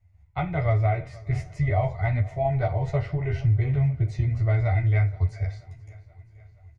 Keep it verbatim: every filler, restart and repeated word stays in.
Andererseits ist sie auch eine Form der außerschulischen Bildung beziehungsweise ein Lernprozess.